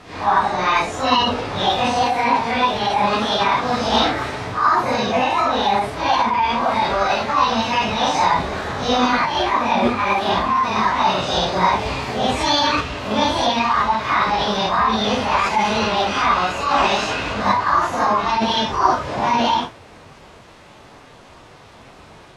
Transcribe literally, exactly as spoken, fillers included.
authorized也这些是对给的人给的不行。Also, Israelis play a very important role in climate regulation. You have think of them as the important of climate change, but they say emitting a lot of carbon in the body use as a living carbon storage, but also when they cook, when they